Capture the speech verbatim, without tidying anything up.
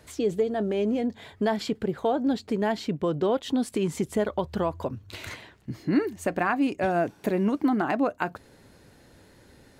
je zdaj namenjen naši prihodnosti, naši bodočnosti in sicer otrokom. Se pravi, trenutno najbolj aktualno